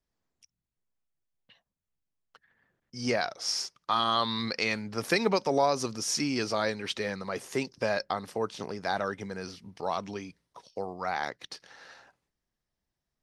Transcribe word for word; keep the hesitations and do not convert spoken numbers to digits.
Yes. Um, and the thing about the laws of the sea, as I understand them, I think that unfortunately that argument is broadly correct.